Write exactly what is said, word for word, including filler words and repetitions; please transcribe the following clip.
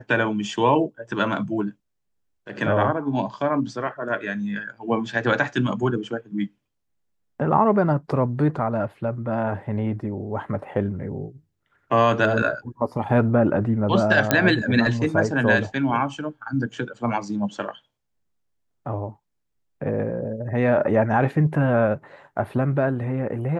حتى لو مش واو هتبقى مقبولة. لكن اه. العربي مؤخرا بصراحة لا، يعني هو مش هتبقى تحت المقبولة بشوية حلوين. العربي انا اتربيت على افلام بقى هنيدي واحمد حلمي و... اه ده ده- والمسرحيات بقى القديمه بص، بقى، ده افلام ال- عادل من امام ألفين وسعيد مثلا ل صالح. ألفين وعشرة عندك شوية افلام عظيمة بصراحة. اه. آه، هي يعني عارف انت افلام بقى اللي هي اللي هي